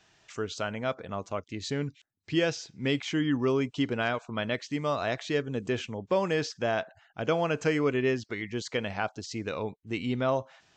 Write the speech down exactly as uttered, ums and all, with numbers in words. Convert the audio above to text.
for signing up, and I'll talk to you soon. P S. Make sure you really keep an eye out for my next email. I actually have an additional bonus that I don't want to tell you what it is, but you're just going to have to see the the email.